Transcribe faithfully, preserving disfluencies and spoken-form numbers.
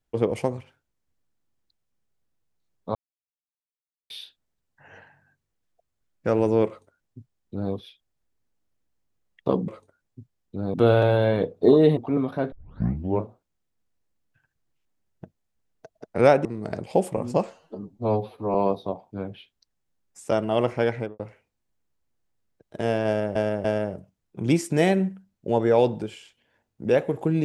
وتبقى شجر. آه، يلا دور. ماشي. طب طب آه، ايه كل ما خدت أسبوع؟ لا دي الحفرة صح. حفرة صح ماشي. استنى اقول لك حاجة حلوة. آه... ليه سنان وما بيعضش، بياكل كل